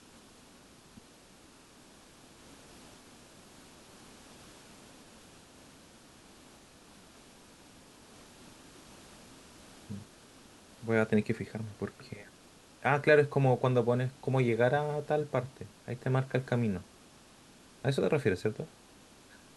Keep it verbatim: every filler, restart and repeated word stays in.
Voy a tener que fijarme porque... Ah, claro, es como cuando pones cómo llegar a tal parte. Ahí te marca el camino. A eso te refieres, ¿cierto?